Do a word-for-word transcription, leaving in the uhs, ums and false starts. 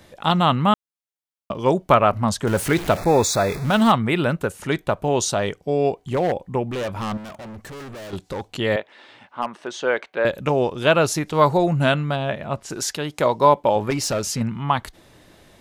Annan man ropade att man skulle flytta på sig, men han ville inte flytta på sig, och ja, då blev han omkullvält, och eh, han försökte då rädda situationen med att skrika och gapa och visa sin makt.